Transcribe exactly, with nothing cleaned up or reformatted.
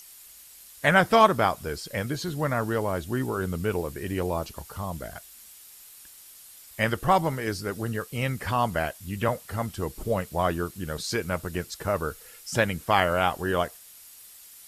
And I thought about this, and this is when I realized we were in the middle of ideological combat. And the problem is that when you're in combat, you don't come to a point while you're, you know, sitting up against cover, sending fire out, where you're like,